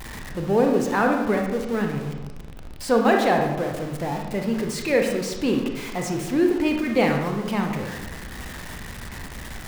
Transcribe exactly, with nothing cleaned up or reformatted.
The boy was out of breath with running. So much out of breath, in fact, that he could scarcely speak as he threw the paper down on the counter.